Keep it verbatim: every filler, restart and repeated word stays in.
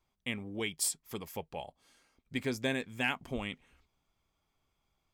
and waits for the football. Because then at that point,